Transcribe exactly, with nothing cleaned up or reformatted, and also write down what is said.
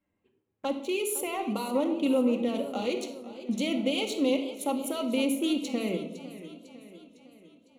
पच्चीस सए बावन किलोमीटर अछि जे देश में सबसँ बेसी छै।